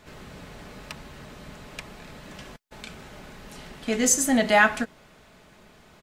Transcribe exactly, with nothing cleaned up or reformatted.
Okay, this is an adapter